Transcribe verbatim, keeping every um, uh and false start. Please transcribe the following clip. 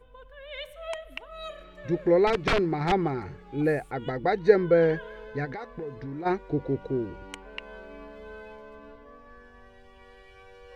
Dukplɔla John Mahama le agbagba dzem be yagakplɔ du la kokoko.